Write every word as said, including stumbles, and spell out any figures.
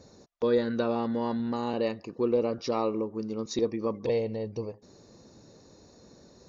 Poi andavamo a mare, anche quello era giallo, quindi non si capiva bene dove.